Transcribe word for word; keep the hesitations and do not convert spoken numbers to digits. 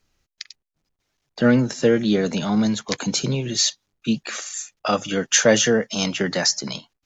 During the third year, the omens will continue to speak of your treasure and your destiny.